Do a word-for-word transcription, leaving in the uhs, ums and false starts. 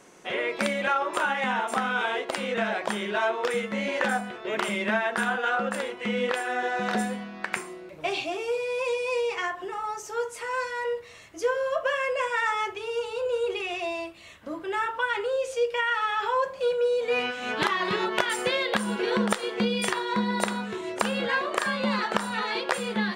Kilau maya mai tira, kilau itira, unira nalau tira. Eh, apno suchan jo bana dinile, bukna pani sika hoti mile, lalu pate lubyu tira. Kilau maya mai tira,